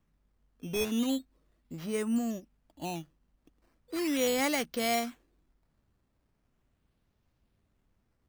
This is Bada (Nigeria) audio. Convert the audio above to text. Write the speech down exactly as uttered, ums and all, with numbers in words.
benu viemu oh iwie leke